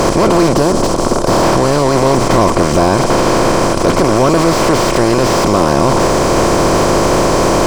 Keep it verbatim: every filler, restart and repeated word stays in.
What we did? Well, we won't talk of that. Look at one of us restrain a smile.